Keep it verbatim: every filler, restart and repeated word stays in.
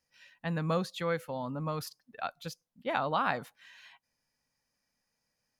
and the most joyful and the most uh, just, yeah, alive.